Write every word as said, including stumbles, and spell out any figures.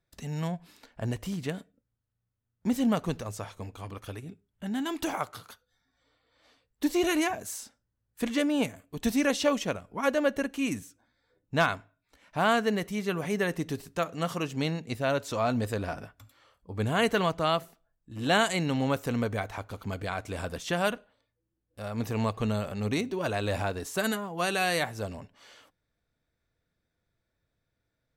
إنه النتيجة مثل ما كنت أنصحكم قبل قليل أنها لم تحقق، تثير اليأس في الجميع وتثير الشوشرة وعدم التركيز. نعم، هذا النتيجة الوحيدة التي نخرج من إثارة سؤال مثل هذا. وبنهاية المطاف لا إنه ممثل مبيعات حقق مبيعات لهذا الشهر مثل ما كنا نريد، ولا لهذه السنة، ولا يحزنون.